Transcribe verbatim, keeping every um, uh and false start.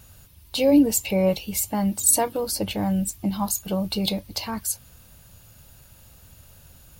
During this period he spent several sojourns in hospital due to attacks.